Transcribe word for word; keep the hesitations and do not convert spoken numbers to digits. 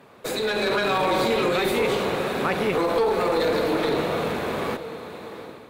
Είναι και εμένα οργή λογής, πρωτόγνωρο για την Βουλή.